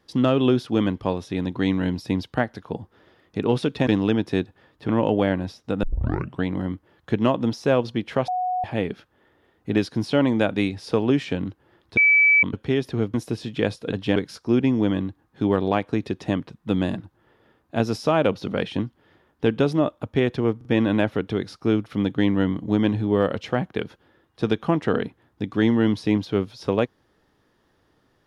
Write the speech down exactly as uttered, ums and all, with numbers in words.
No loose women policy in the green room seems practical. It also tends to be limited to an awareness that the green room could not themselves be trusted to behave. It is concerning that the solution to the problem appears to have been to suggest a agenda excluding women who are likely to tempt the men. As a side observation, there does not appear to have been an effort to exclude from the green room women who were attractive. To the contrary, the green room seems to have selected